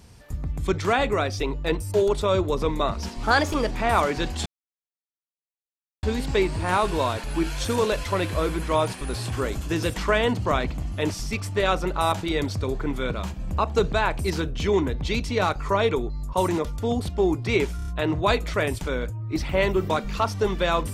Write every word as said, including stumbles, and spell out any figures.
For drag racing, an auto was a must. Harnessing the power is a two-speed power glide with two electronic overdrives for the street. There's a trans brake and six thousand R P M stall converter. Up the back is a Jun G T R cradle holding a full spool diff, and weight transfer is handled by custom valve